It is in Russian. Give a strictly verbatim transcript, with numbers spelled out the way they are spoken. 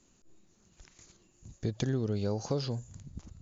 петлюра я ухожу